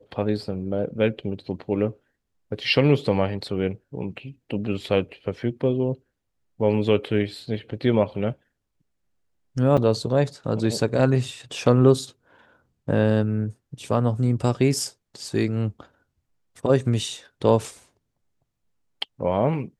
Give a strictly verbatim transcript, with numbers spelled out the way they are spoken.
Paris ist eine Me- Weltmetropole. Hätte ich schon Lust, da mal hinzugehen. Und du bist halt verfügbar so. Warum sollte ich es nicht mit dir machen, ne? Ja, da hast du recht. Also ich sag ehrlich, ich hätte schon Lust. Ähm, ich war noch nie in Paris, deswegen freue ich mich drauf. Ja.